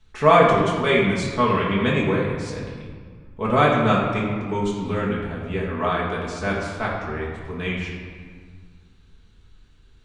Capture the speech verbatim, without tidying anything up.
"Try to explain this coloring in many ways," said he, "but I do not think the most learned have yet arrived at a satisfactory explanation."